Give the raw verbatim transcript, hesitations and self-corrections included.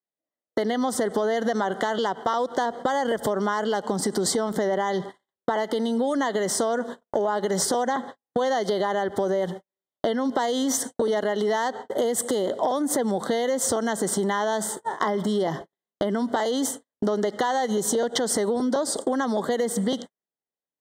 Tenemos el poder de marcar la pauta para reformar la Constitución Federal, para que ningún agresor o agresora pueda llegar al poder. En un país cuya realidad es que once mujeres son asesinadas al día. En un país donde cada dieciocho segundos una mujer es víctima